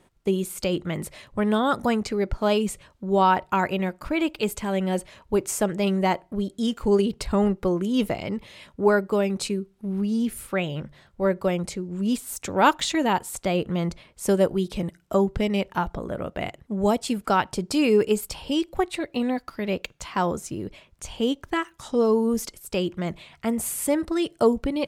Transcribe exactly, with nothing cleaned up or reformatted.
these statements. We're not going to replace what our inner critic is telling us with something that we equally don't believe in. We're going to reframe. We're going to restructure that statement so that we can open it up a little bit. What you've got to do is take what your inner critic tells you, take that closed statement and simply open it